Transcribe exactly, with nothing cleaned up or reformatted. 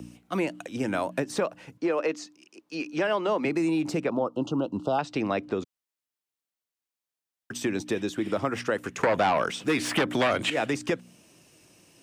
I mean, you know, so, you know, it's, you don't know, maybe they need to take it more intermittent fasting like those students did this week, the hunger strike for twelve hours. They skipped lunch. Yeah, they skipped